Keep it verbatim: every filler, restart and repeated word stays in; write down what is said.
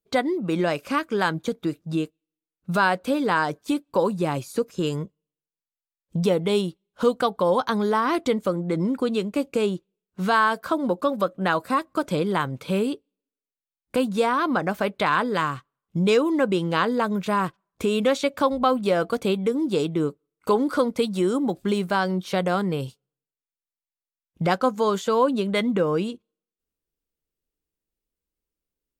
tránh bị loài khác làm cho tuyệt diệt. Và thế là chiếc cổ dài xuất hiện. Giờ đây, hươu cao cổ ăn lá trên phần đỉnh của những cái cây, và không một con vật nào khác có thể làm thế. Cái giá mà nó phải trả là, nếu nó bị ngã lăn ra, thì nó sẽ không bao giờ có thể đứng dậy được, cũng không thể giữ một ly vang Chardonnay. Đã có vô số những đánh đổi.